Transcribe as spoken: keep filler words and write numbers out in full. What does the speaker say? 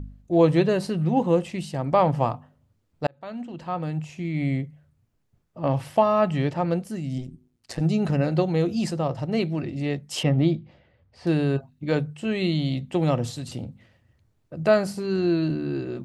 我觉得是如何去想办法来帮助他们去呃发掘他们自己曾经可能都没有意识到他内部的一些潜力，是一个最重要的事情。但是